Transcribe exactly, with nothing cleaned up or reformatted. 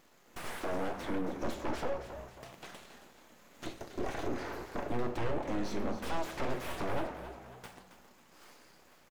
You do is you must